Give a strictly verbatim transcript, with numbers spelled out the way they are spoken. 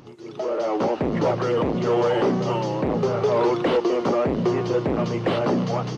But I want to drop it on your ass on. Hold up and like, get the tummy gun.